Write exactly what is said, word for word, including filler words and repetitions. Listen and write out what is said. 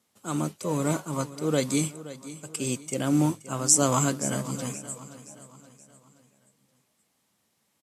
amatora abaturage bakihitiramo abazabahagararira